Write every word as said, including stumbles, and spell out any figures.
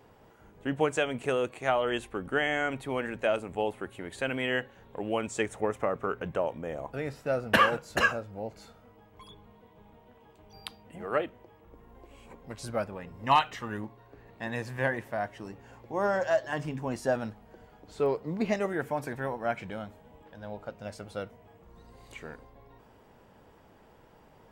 three point seven kilocalories per gram, two hundred thousand volts per cubic centimeter, or one sixth horsepower per adult male. I think it's one thousand volts, one thousand volts. You were right. Which is, by the way, not true, and is very factually. We're at nineteen twenty-seven, so maybe hand over your phone so I can figure out what we're actually doing, and then we'll cut the next episode. Sure.